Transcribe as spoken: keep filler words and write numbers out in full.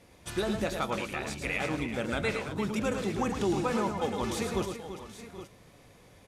Plantas favoritas, crear un invernadero, cultivar tu huerto urbano o consejos...